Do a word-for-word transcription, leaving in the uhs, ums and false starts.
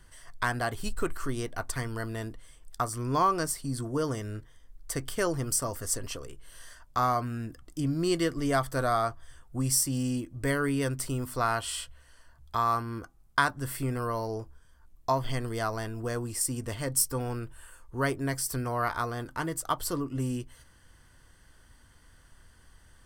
and that he could create a time remnant as long as he's willing to kill himself, essentially. Um, immediately after that, we see Barry and Team Flash um, at the funeral of Henry Allen, where we see the headstone right next to Nora Allen, and it's absolutely